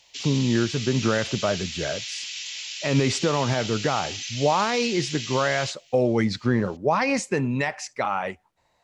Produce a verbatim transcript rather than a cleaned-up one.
years have been drafted by the Jets, and they still don't have their guy. Why is the grass always greener? Why is the next guy